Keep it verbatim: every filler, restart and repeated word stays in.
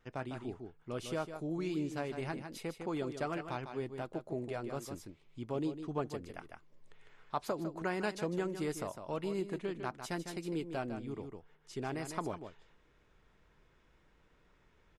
발발 이후 러시아 고위 인사에 대한 체포영장을 발부했다고 공개한 것은 이번이 두 번째입니다. 앞서 우크라이나 점령지에서 어린이들을 납치한 책임이 있다는 이유로 지난해 삼월